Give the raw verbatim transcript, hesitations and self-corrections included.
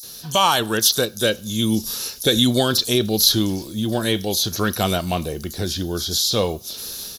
by, Rich, that, that you that you weren't able to you weren't able to drink on that Monday because you were just so